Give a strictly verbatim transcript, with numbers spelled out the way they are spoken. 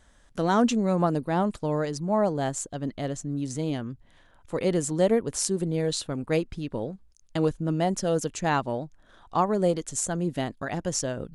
The lounging room on the ground floor is more or less of an Edison museum, for it is littered with souvenirs from great people and with mementos of travel, all related to some event or episode.